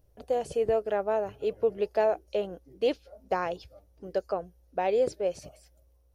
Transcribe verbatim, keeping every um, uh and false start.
La parte ha sido grabada y publicada en deep dive punto com varias veces.